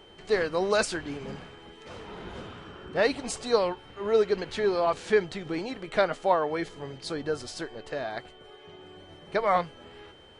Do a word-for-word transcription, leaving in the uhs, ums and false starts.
There, the lesser demon. Now you can steal a really good material off of him too, but you need to be kind of far away from him so he does a certain attack. Come on.